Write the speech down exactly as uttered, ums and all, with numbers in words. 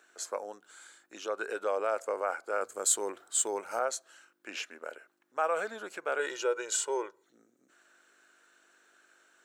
و اون ایجاد عدالت و وحدت و صلح صلح هست پیش میبره. مراحلی رو که برای ایجاد این صلح